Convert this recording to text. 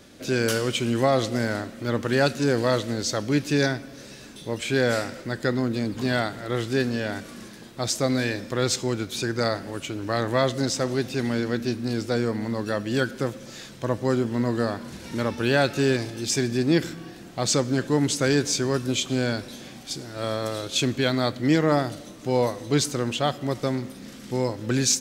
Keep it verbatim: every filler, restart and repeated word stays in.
Это очень важные мероприятия, важные события. Вообще накануне дня рождения Астаны происходят всегда очень важные события. Мы в эти дни издаем много объектов, проходим много мероприятий. И среди них особняком стоит сегодняшний э, чемпионат мира по быстрым шахматам, по близ